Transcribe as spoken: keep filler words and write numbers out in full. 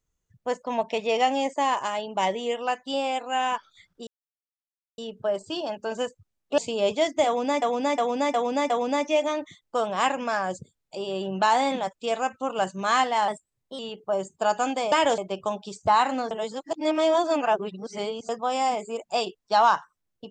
pues como que llegan esa a invadir la tierra y, y pues sí, entonces pues, si ellos de una, de una, de una, de una, de una llegan con armas, e invaden la tierra por las malas y pues tratan de, claro, de conquistarnos, pero eso que no me iba a sonrar, les voy a decir, hey, ya va.